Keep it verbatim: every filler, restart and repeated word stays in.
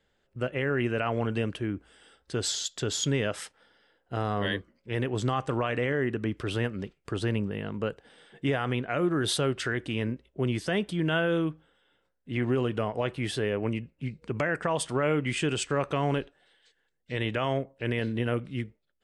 the area that I wanted them to to to sniff. Um, right. And it was not the right area to be presenting presenting them. But yeah, I mean, odor is so tricky. And when you think you know, you really don't. Like you said, when you, you the bear crossed the road, you should have struck on it, and you don't. And then, you know, you